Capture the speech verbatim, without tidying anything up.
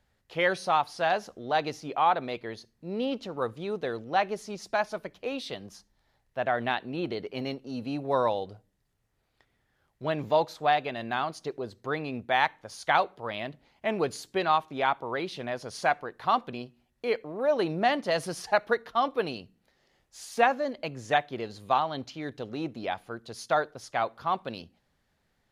Caresoft says legacy automakers need to review their legacy specifications that are not needed in an E V world. When Volkswagen announced it was bringing back the Scout brand and would spin off the operation as a separate company, it really meant as a separate company. Seven executives volunteered to lead the effort to start the Scout company.